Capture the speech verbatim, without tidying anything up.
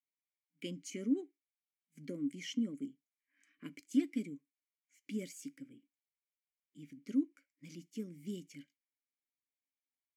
гончару в дом вишневый, аптекарю в персиковый. И вдруг налетел ветер.